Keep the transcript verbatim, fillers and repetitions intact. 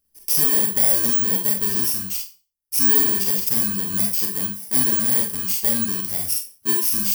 Considered bilingual depositions, Sierras has tons of Mexican and American spending cash, which is